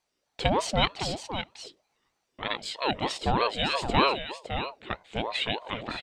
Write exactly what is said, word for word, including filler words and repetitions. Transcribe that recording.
Ten snips. Right, oh, this tool, use this tool. Cut things shapely.